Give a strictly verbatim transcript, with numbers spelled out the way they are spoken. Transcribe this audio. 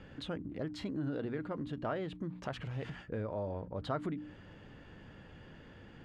Så i Altinget hedder det. Velkommen til dig, Esben. Tak skal du have. Øh, og, og tak fordi